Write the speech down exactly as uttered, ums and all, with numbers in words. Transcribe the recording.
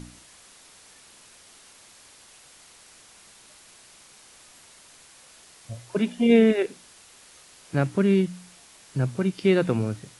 ナポリ系ナポリナポリ系だと思うんですよ。